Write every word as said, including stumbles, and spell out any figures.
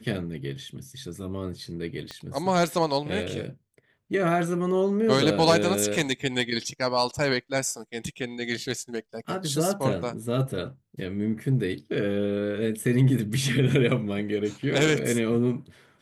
kendine gelişmesi, işte zaman içinde gelişmesi. Ama her zaman olmuyor ki. Ee, ya her zaman olmuyor Böyle bir da olayda nasıl e, kendi kendine gelişecek abi? altı ay beklersin. Kendi kendine gelişmesini beklerken. abi Düşün zaten sporda. zaten ya mümkün değil. Ee, senin gidip bir şeyler yapman gerekiyor. Evet. Hani onun